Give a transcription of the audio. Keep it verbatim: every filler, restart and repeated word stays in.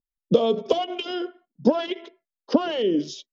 The Thunder Break Craze.